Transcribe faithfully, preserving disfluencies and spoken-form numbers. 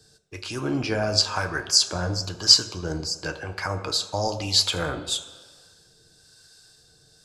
The Cuban jazz hybrid spans the disciplines that encompass all these terms.